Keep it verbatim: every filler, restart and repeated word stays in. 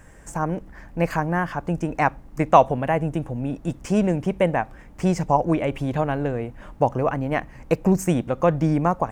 ซ้ำในครั้งหน้าครับจริงๆแอบติดต่อผมมาได้จริงๆผมมีอีกที่หนึ่งที่เป็นแบบที่เฉพาะ วี ไอ พี เท่านั้นเลยบอกเลยว่าอันนี้เนี่ย Exclusive แล้วก็ดีมากกว่า